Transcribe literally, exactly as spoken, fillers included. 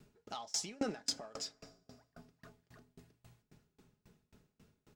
I'll see you in the next part.